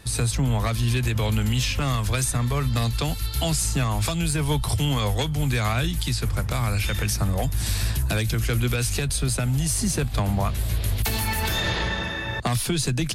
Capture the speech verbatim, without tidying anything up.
L'association Raviver des bornes Michelin, un vrai symbole d'un temps ancien. Enfin, nous évoquerons Rebond des rails qui se prépare à la Chapelle Saint-Laurent avec le club de basket ce samedi six septembre. Un feu s'est déclaré